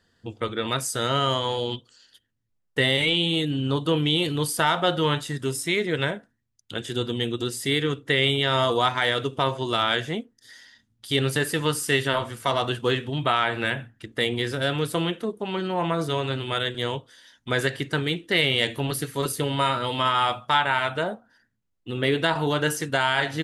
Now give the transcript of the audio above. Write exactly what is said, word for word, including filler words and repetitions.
com programação. Tem no domingo, no sábado antes do Círio, né? Antes do domingo do Círio, tem ah, o Arraial do Pavulagem, que não sei se você já ouviu falar dos bois bumbás, né? Que tem, eles, é, são muito comuns no Amazonas, no Maranhão, mas aqui também tem. É como se fosse uma, uma parada no meio da rua da cidade